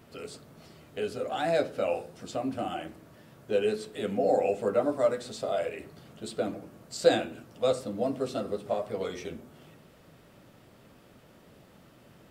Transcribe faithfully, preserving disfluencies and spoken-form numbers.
this is that I have felt for some time that it's immoral for a democratic society to spend, send less than one percent of its population